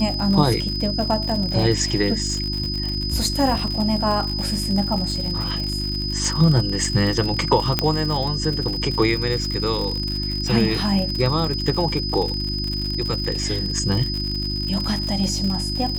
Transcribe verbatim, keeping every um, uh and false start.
ね、あの好きって伺ったので、大好きです。そ、そしたら箱根がおすすめかもしれないです。そうなんですね。じゃあもう結構箱根の温泉とかも結構有名ですけど、そうはいいうはい。山歩きとかも結構良かったりするんですね。良かったりします。で、やっ